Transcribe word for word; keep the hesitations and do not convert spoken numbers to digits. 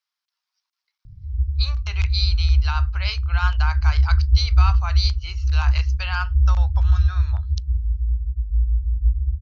Inter ili la plej granda kaj aktiva fariĝis la Esperanto-komunumo.